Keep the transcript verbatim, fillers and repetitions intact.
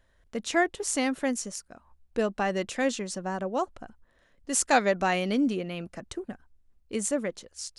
The Church of San Francisco, built by the treasures of Atahualpa, discovered by an Indian named Catuna, is the richest.